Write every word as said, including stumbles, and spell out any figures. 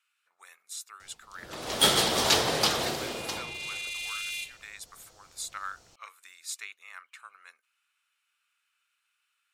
wins through his career. Phil was recorded a few days before the start of the State Am tournament